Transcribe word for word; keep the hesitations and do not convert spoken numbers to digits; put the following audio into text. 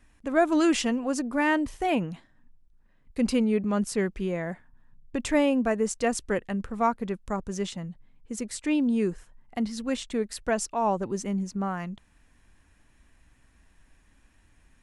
"The Revolution was a grand thing," continued Monsieur Pierre, betraying by this desperate and provocative proposition his extreme youth and his wish to express all that was in his mind.